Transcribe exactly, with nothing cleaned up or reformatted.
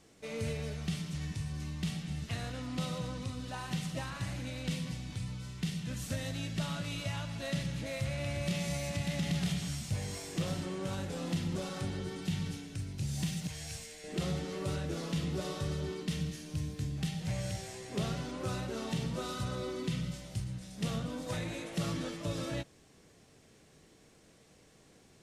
Animal lives dying. Does anybody out there care? Run, Rhino, run. Run, Rhino, run. Run, Rhino, run. Run away from the bullet.